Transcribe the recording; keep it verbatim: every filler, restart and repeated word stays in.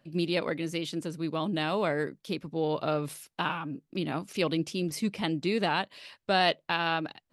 Media organizations, as we well know, are capable of, um, you know, fielding teams who can do that. But um,